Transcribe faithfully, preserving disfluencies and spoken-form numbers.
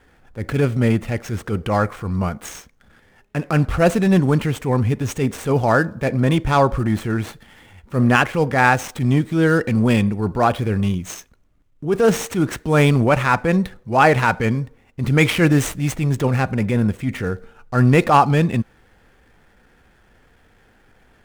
that could have made Texas go dark for months. An unprecedented winter storm hit the state so hard that many power producers, from natural gas to nuclear and wind, were brought to their knees. With us to explain what happened, why it happened, and to make sure this, these things don't happen again in the future are Nick Ottman and